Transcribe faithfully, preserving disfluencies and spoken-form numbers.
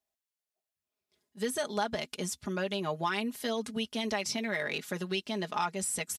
Visit Lubbock is promoting a wine-filled weekend itinerary for the weekend of August sixth